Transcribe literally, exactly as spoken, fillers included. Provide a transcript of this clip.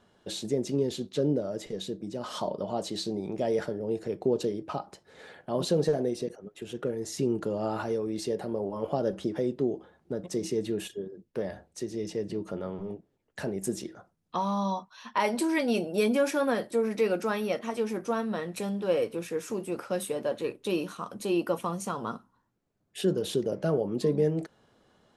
实践经验是真的，而且是比较好的话，其实你应该也很容易可以过这一 part。然后剩下的那些可能就是个人性格啊，还有一些他们文化的匹配度，那这些就是对，这这些就可能看你自己了。哦，哎，就是你研究生的，就是这个专业，它就是专门针对就是数据科学的这这一行这一个方向吗？是的，是的，但我们这边